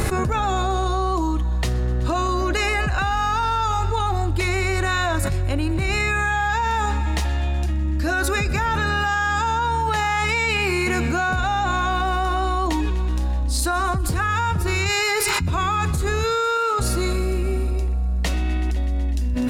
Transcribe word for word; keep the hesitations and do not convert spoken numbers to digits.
a road, holding on won't get us any nearer, 'cause we got a long way to go. Sometimes it's hard to see